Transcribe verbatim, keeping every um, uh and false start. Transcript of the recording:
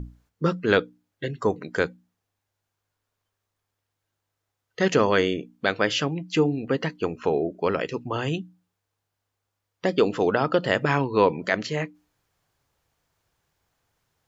bất lực đến cùng cực. Thế rồi, bạn phải sống chung với tác dụng phụ của loại thuốc mới. Tác dụng phụ đó có thể bao gồm cảm giác